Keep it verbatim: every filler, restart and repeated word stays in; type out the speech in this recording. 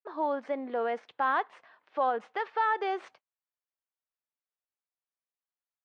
holes in lowest parts falls the farthest.